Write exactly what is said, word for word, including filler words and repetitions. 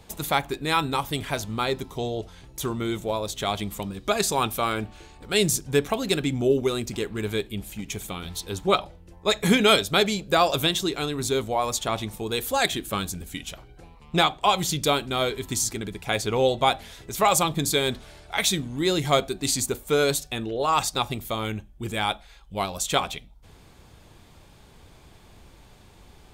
The fact that now Nothing has made the call to remove wireless charging from their baseline phone, it means they're probably going to be more willing to get rid of it in future phones as well. Like, who knows, maybe they'll eventually only reserve wireless charging for their flagship phones in the future. Now, I obviously don't know if this is going to be the case at all, but as far as I'm concerned, I actually really hope that this is the first and last Nothing phone without wireless charging.